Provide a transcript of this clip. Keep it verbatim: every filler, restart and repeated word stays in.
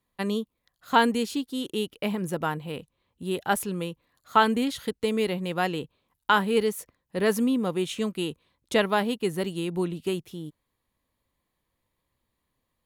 انی خاندیشی کی ایک اہم زبان ہے یہ اصل میں خاندیش خطے میں رہنے والے آہیرس رزمی مویشیوں کے چرواہے کے ذریعے بولی گئی تھی ۔